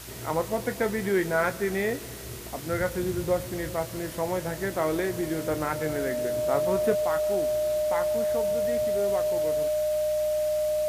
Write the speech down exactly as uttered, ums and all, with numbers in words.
আমার প্রত্যেকটা ভিডিওই না টেনে, আপনার কাছে যদি দশ মিনিট পাঁচ মিনিট সময় থাকে তাহলে ভিডিওটা না টেনে দেখবেন। তারপর হচ্ছে পাকু। পাকু শব্দ দিয়ে কীভাবে বাক্য গঠন